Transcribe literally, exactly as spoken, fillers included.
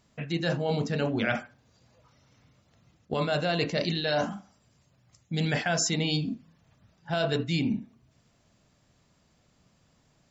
متعددة ومتنوعة، وما ذلك إلا من محاسن هذا الدين.